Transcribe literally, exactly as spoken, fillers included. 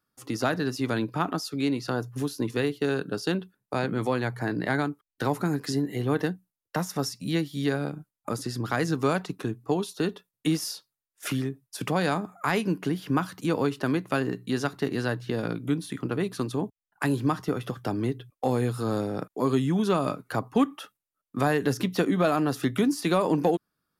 auf die Seite des jeweiligen Partners zu gehen. Ich sage jetzt bewusst nicht, welche das sind, weil wir wollen ja keinen ärgern. Draufgegangen und gesehen, ey Leute, das, was ihr hier aus diesem Reisevertical postet, ist viel zu teuer. Eigentlich macht ihr euch damit, weil ihr sagt ja, ihr seid hier günstig unterwegs und so, eigentlich macht ihr euch doch damit eure, eure User kaputt, weil das gibt es ja überall anders viel günstiger und bei uns